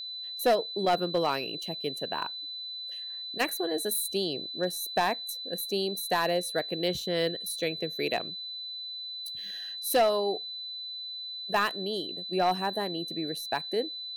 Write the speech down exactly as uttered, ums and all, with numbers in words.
So love and belonging, check into that. Next one is esteem, respect, esteem, status, recognition, strength, and freedom. So that need, we all have that need to be respected,